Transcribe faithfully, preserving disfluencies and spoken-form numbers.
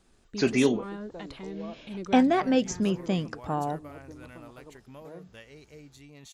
to deal with. And that makes me think, Paul,